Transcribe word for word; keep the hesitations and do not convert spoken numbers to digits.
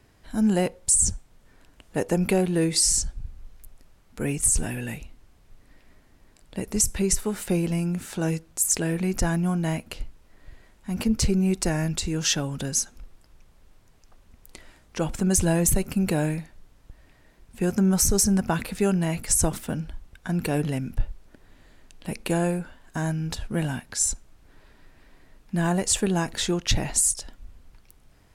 and lips. Let them go loose. Breathe slowly. Let this peaceful feeling float slowly down your neck and continue down to your shoulders. Drop them as low as they can go. Feel the muscles in the back of your neck soften and go limp. Let go and relax. Now let's relax your chest.